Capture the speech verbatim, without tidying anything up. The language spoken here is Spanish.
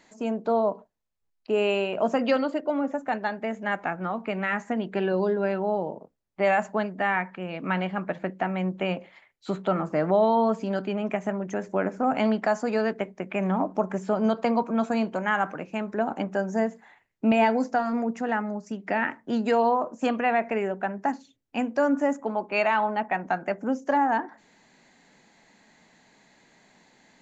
siento que, o sea, yo no sé cómo esas cantantes natas, ¿no? Que nacen y que luego, luego te das cuenta que manejan perfectamente sus tonos de voz y no tienen que hacer mucho esfuerzo. En mi caso yo detecté que no, porque so, no tengo, no soy entonada, por ejemplo, entonces me ha gustado mucho la música y yo siempre había querido cantar. Entonces, como que era una cantante frustrada,